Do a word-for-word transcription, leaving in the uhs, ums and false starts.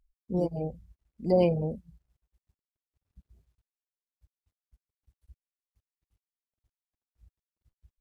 네. 네.